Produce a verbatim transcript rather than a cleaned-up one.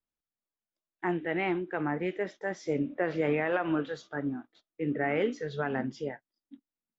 Entenem que Madrid està sent deslleial amb molts espanyols, entre ells els valencians.